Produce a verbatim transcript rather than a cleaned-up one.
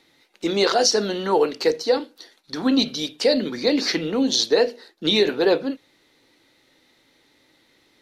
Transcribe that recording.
Imi ɣas amennuɣ n Katiya d win i d-yekkan mgal kennu sdat n yirebraben